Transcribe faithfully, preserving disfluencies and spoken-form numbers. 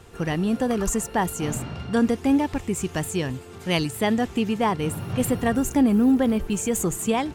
mejoramiento de los espacios donde tenga participación, realizando actividades que se traduzcan en un beneficio social